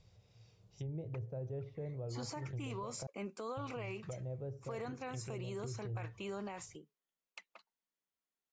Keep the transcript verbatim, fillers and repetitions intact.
Sus activos en todo el Reich fueron transferidos al partido nazi.